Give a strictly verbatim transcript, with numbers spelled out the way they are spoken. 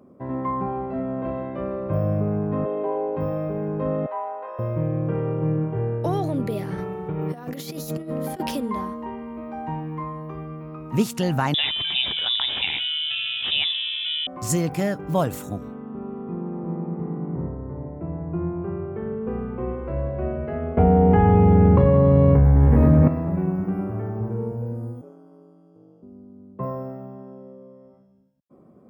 Ohrenbär. Hörgeschichten für Kinder. Wichtelwein. Silke Wolfroh.